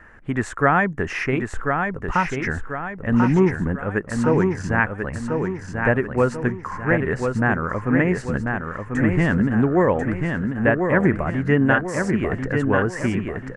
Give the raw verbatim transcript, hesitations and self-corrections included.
He described the shape, described the, the posture, and the movement of it so exactly that it was the greatest matter of amazement to him in the world that everybody did not see it as well as he.